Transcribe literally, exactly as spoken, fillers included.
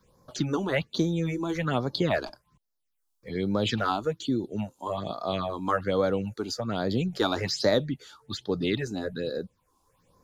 que não é quem eu imaginava que era. Eu imaginava que o, a, a Mar-Vell era um personagem que ela recebe os poderes, né, da,